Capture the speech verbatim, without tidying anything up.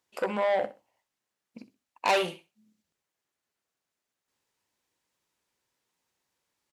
como ahí.